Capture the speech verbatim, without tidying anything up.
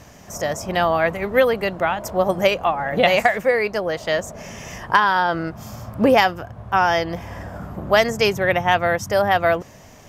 us, you know, are they really good brats? Well, they are. Yes. They are very delicious. Um, we have on Wednesdays, we're going to have our, still have our